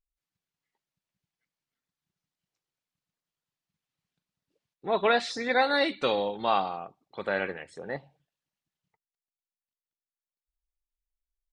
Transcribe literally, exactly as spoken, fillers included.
まあ、これは知らないと、まあ、答えられないですよね。